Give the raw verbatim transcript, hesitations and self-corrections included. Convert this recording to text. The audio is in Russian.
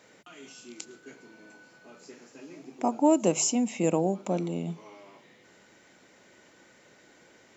погода в симферополе